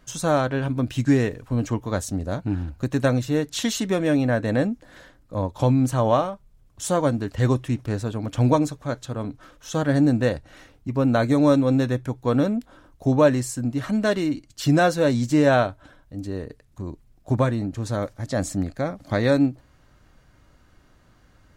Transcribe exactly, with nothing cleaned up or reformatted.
수사를 한번 비교해 보면 좋을 것 같습니다. 음. 그때 당시에 칠십여 명이나 되는 어, 검사와 수사관들 대거 투입해서 정말 정광석화처럼 수사를 했는데 이번 나경원 원내대표 건은 고발 있은 뒤 한 달이 지나서야 이제야 이제 그 고발인 조사하지 않습니까? 과연